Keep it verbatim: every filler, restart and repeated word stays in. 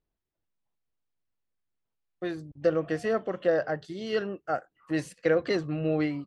Pues de lo que sea, porque aquí el, ah, pues creo que es muy